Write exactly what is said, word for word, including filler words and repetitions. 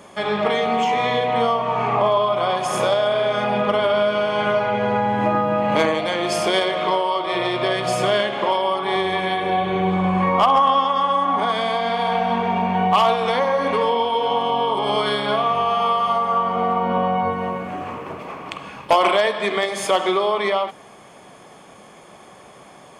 O Re di immensa gloria,